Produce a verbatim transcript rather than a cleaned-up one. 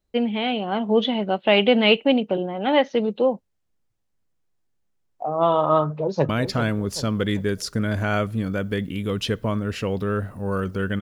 दिन है यार, हो जाएगा। फ्राइडे नाइट में निकलना है ना वैसे भी तो। हाँ कर सकते My हैं, कर time सकते हैं, with कर somebody सकते हैं। that's gonna have, you know, that big ego chip on their shoulder, or they're gonna